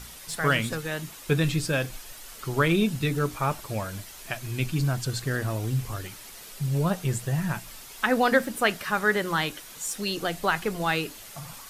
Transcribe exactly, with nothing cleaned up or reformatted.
spring. So good. But then she said, Grave Digger popcorn at Mickey's Not So Scary Halloween Party. What is that? I wonder if it's like covered in like sweet, like black and white